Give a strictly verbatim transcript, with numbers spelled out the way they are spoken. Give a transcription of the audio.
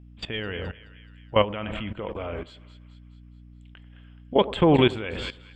Material. Well done if you've got those. What tool is this?